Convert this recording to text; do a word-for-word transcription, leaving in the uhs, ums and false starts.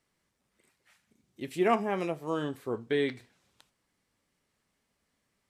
if you don't have enough room for a big